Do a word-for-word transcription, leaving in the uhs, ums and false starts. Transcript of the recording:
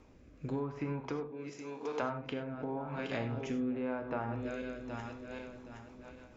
Gosinto is Tang Kiang Pong and Julia Tan.